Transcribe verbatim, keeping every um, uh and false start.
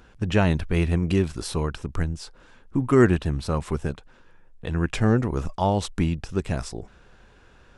The giant bade him give the sword to the prince, who girded himself with it, and returned with all speed to the castle.